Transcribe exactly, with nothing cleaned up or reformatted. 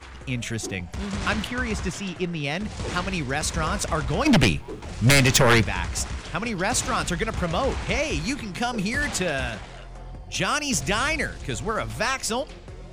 Interesting. Mm-hmm. I'm curious to see in the end how many restaurants are going to be mandatory vaxxed. How many restaurants are going to promote, hey, you can come here to Johnny's Diner because we're a vax only